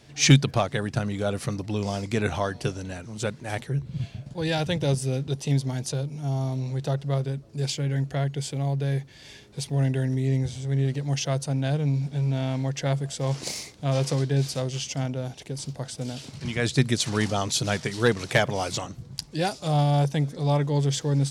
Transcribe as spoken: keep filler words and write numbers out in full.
shoot the puck every time you got it from the blue line and get it hard to the net. Was that accurate? Well, yeah, I think that was the, the team's mindset. Um, we talked about it yesterday during practice and all day this morning during meetings. We need to get more shots on net and, and uh, more traffic. So uh, that's what we did. So I was just trying to, to get some pucks to the net. And you guys did get some rebounds tonight that you were able to capitalize on. Yeah, uh, I think a lot of goals are scored in this